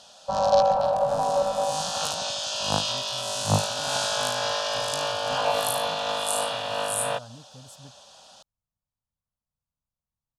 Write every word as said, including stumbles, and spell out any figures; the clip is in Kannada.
ಕೆಡಿಸ್ಬಿಟ್ಟು